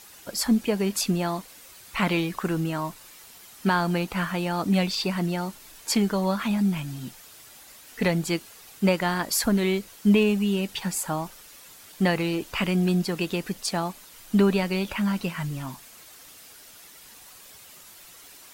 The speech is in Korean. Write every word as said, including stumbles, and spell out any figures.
손뼉을 치며 발을 구르며 마음을 다하여 멸시하며 즐거워하였나니 그런즉 내가 손을 내 위에 펴서 너를 다른 민족에게 붙여 노략을 당하게 하며